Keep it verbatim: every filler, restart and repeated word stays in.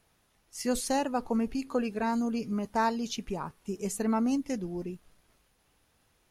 Si osserva come piccoli granuli metallici piatti, estremamente duri.